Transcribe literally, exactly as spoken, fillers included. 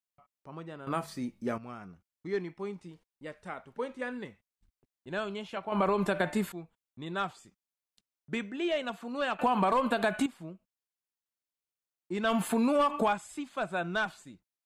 pamoja na nafsi ya mwana. Hiyo ni pointi ya tatu. Pointi ya nne inayoonyesha kwamba Roho Mtakatifu ni nafsi. Biblia inafunua ya kwamba Roho Mtakatifu inamfunua kwa sifa za nafsi.